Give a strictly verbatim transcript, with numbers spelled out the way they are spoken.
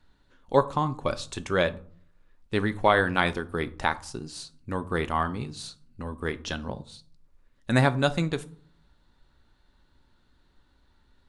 or conquest to dread. They require neither great taxes, nor great armies, nor great generals, and they have nothing to